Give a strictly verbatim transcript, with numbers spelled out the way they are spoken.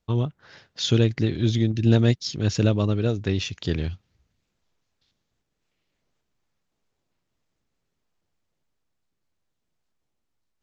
Ama sürekli üzgün dinlemek mesela bana biraz değişik geliyor.